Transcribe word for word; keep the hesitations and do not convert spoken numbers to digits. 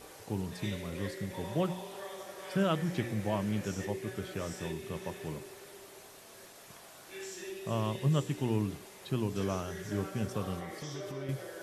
colunțime mai jos când cobori, se aduce cumva aminte de faptul că și alții au lucrat pe acolo. Uh, în articolul celor de la European Southern Observatory